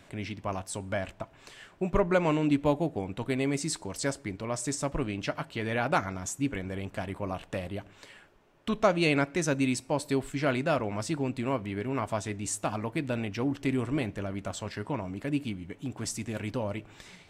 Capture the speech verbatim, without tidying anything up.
tecnici di Palazzo Berta. Un problema non di poco conto che nei mesi scorsi ha spinto la stessa provincia a chiedere ad ANAS di prendere in carico l'arteria. Tuttavia, in attesa di risposte ufficiali da Roma, si continua a vivere una fase di stallo che danneggia ulteriormente la vita socio-economica di chi vive in questi territori.